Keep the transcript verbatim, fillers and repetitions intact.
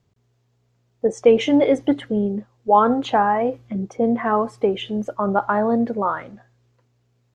The station is between Wan Chai and Tin Hau stations on the Island Line.